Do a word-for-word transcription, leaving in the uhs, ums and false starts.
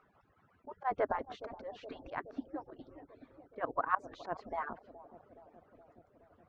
Unweit der beiden Städte stehen die antiken Ruinen der Oasenstadt Merv.